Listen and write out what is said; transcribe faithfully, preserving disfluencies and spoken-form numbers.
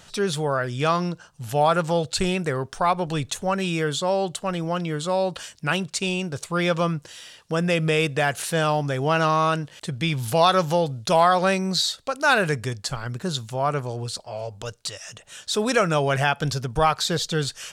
were a young vaudeville team. They were probably twenty years old, twenty-one years old, nineteen, the three of them, when they made that film. They went on to be vaudeville darlings, but not at a good time because vaudeville was all but dead. So we don't know what happened to the Brock sisters,